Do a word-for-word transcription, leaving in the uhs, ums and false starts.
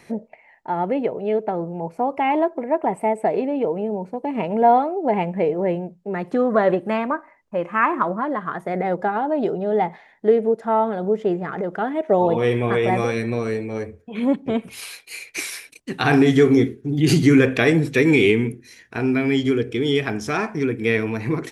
Ờ, ví dụ như từ một số cái rất rất là xa xỉ, ví dụ như một số cái hãng lớn về hàng hiệu thì mà chưa về Việt Nam á, thì Thái hầu hết là họ sẽ đều có, ví dụ như là Louis Vuitton hoặc là Gucci thì họ đều có hết rồi. Mời Hoặc mời là mời mời mời anh đi du nghiệp du, du lịch trải trải nghiệm, anh đang đi du lịch kiểu như hành xác du lịch nghèo mà em bắt